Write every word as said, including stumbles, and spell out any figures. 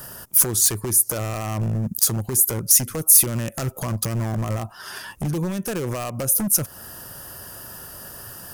fosse questa, insomma, questa situazione alquanto anomala. Il documentario va abbastanza